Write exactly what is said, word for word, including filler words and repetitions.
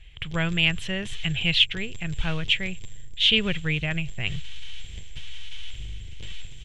romances and history and poetry, she would read anything.